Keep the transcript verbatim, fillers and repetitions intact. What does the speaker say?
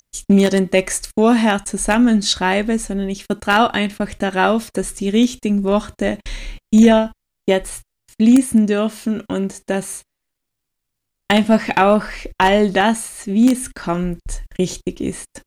mir den Text vorher zusammenschreibe, sondern ich vertraue einfach darauf, dass die richtigen Worte hier jetzt fließen dürfen und dass einfach auch all das, wie es kommt, richtig ist.